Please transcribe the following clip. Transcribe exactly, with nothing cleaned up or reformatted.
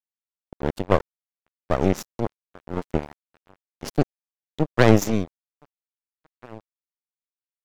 but but it's too, it's too, too pricey.